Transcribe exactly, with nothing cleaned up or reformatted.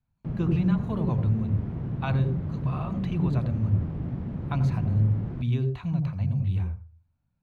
गोग्लैना खर' गावदोंमोन आरो गोबां थै गजादोंमोन। आं सानो बियो थांना थानाय नंलिया।